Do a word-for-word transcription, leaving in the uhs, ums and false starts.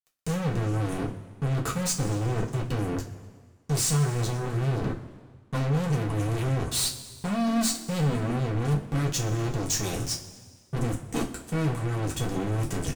They believe when the crest of the year thickened, the sun was already another gray house, almost hidden among wet birch and apple trees, with a thick fir grove to the north of it.